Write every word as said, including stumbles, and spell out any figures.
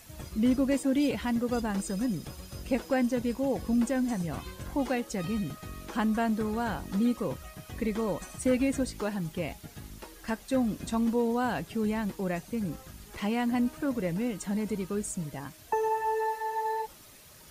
미국의 소리 한국어 방송은 객관적이고 공정하며 포괄적인 한반도와 미국 그리고 세계 소식과 함께 각종 정보와 교양, 오락 등 다양한 프로그램을 전해드리고 있습니다.